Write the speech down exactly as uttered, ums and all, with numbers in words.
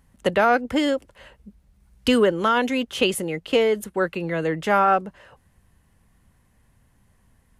the dog poop, doing laundry, chasing your kids, working your other job,